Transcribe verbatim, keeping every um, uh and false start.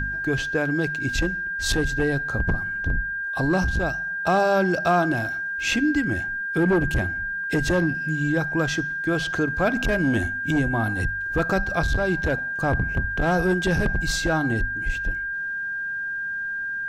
göstermek için secdeye kapandı. Allah da al-ane, şimdi mi, ölürken, ecel yaklaşıp göz kırparken mi iman et? Fakat asayte kabl, daha önce hep isyan etmiştin.